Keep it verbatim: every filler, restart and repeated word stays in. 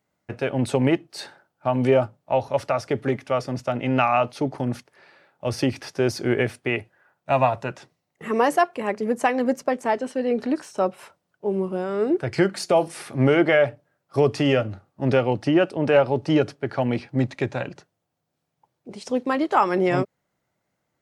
Und somit haben wir auch auf das geblickt, was uns dann in naher Zukunft aus Sicht des ÖFB erwartet. Haben wir es abgehakt. Ich würde sagen, dann wird es bald Zeit, dass wir den Glückstopf umrühren. Der Glückstopf möge rotieren. Und er rotiert und er rotiert, bekomme ich mitgeteilt. Und ich drücke mal die Daumen hier. Und